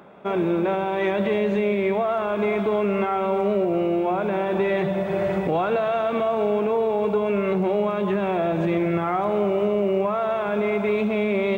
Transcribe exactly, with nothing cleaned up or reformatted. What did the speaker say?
لا يجزي والد عن ولده ولا مولود هو جاز عن والده